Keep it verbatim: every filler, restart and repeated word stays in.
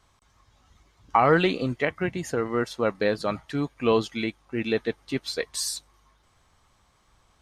Early Integrity servers were based on two closely related chipsets.